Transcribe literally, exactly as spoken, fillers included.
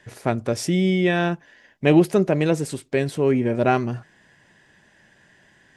fantasía. Me gustan también las de suspenso y de drama.